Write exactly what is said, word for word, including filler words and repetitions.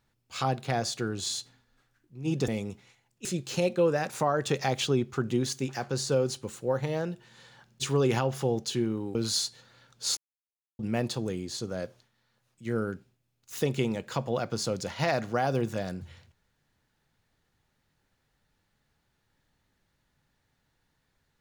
podcasters need to think. If you can't go that far to actually produce the episodes beforehand, it's really helpful to mentally so that you're thinking a couple episodes ahead rather than